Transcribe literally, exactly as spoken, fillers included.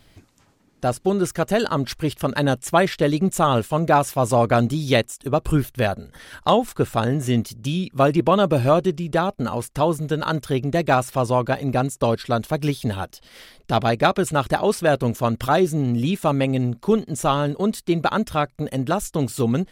Das Bundeskartellamt spricht von einer zweistelligen Zahl von Gasversorgern, die jetzt überprüft werden. Aufgefallen sind die, weil die Bonner Behörde die Daten aus tausenden Anträgen der Gasversorger in ganz Deutschland verglichen hat. Dabei gab es nach der Auswertung von Preisen, Liefermengen, Kundenzahlen und den beantragten Entlastungssummen